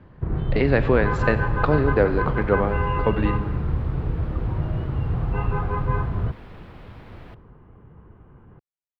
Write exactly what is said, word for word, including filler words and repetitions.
I use my phone and send, cause you know there was a Korean drama, Goblin.